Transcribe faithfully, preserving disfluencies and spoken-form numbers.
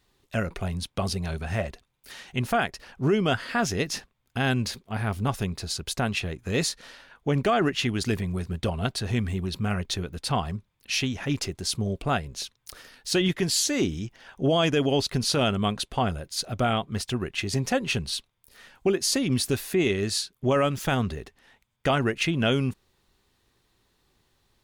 aeroplanes buzzing overhead. In fact, rumour has it, and I have nothing to substantiate this, when Guy Ritchie was living with Madonna, to whom he was married to at the time, she hated the small planes. So you can see why there was concern amongst pilots about Mister Ritchie's intentions. Well, it seems the fears were unfounded. Guy Ritchie, known